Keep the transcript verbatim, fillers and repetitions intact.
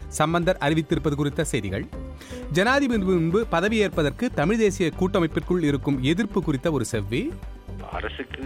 சம்பந்தர் அறிவித்திருப்பது குறித்த செய்திகள், ஜனாதிபதி முன்பு பதவியேற்பதற்கு தமிழ் தேசிய கூட்டமைப்பிற்குள் இருக்கும் எதிர்ப்பு குறித்த ஒரு செவ்வி, அரசுக்கு